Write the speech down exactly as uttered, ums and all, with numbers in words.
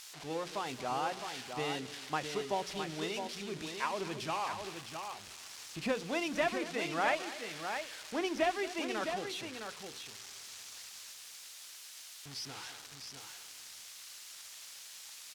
glorifying God than my football team winning, he would be out of a job. Because winning's everything, right? Winning's everything in our culture. It's not. It's not.